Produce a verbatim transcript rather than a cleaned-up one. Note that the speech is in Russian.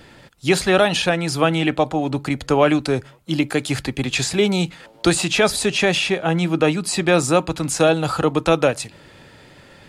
Если раньше они звонили по поводу криптовалюты или каких-то перечислений, то сейчас все чаще они выдают себя за потенциальных работодателей.